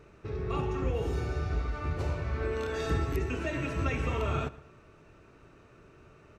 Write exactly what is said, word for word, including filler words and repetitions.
After all, it's the safest place on Earth.